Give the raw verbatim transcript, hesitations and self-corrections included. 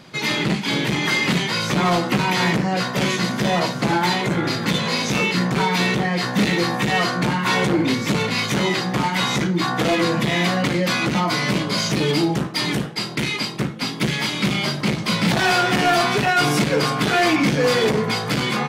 So I had this and felt fine. Took my neck and it felt nice. Took my shoe, but it had it coming through. Hell, hell, this is crazy.